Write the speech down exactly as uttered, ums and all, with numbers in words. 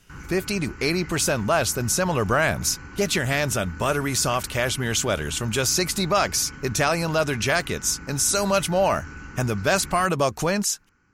fifty to eighty percent less than similar brands. Get your hands on buttery soft cashmere sweaters from just sixty bucks, Italian leather jackets, and so much more. And the best part about Quince,